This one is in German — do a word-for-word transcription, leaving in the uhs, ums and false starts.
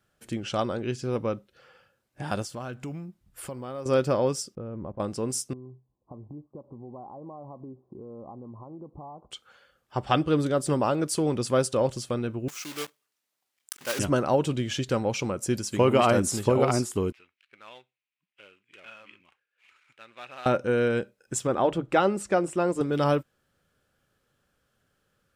heftigen Schaden angerichtet hat, aber ja, das war halt dumm von meiner Seite aus, ähm, aber ansonsten habe ich nichts gehabt, wobei einmal habe ich äh, an einem Hang geparkt, habe Handbremse ganz normal angezogen, das weißt du auch, das war in der Berufsschule. Da ist ja. mein Auto, die Geschichte haben wir auch schon mal erzählt, deswegen Folge eins, nicht Folge eins, Leute. Genau. Äh, ja, ähm, wie immer. Dann war da, äh, ist mein Auto ganz, ganz langsam innerhalb